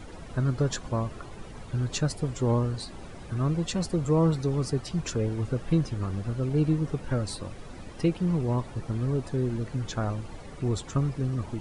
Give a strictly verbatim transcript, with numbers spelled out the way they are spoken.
and a Dutch clock, and a chest of drawers, and on the chest of drawers there was a tea tray with a painting on it of a lady with a parasol, taking a walk with a military-looking child who was trundling a hoop.